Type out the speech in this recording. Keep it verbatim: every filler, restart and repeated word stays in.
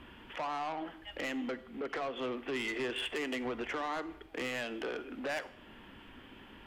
file, and be because of the his standing with the tribe, and uh, that